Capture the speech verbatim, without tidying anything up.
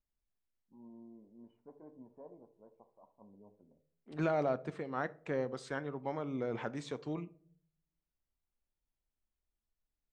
مم، مش فكرة مثالي، بس بقيت شخص أحسن مليون في المية. لا لا اتفق معاك، بس يعني ربما الحديث يطول.